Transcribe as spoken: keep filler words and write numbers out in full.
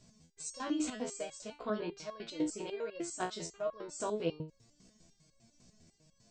Studies have assessed equine intelligence in areas such as problem solving,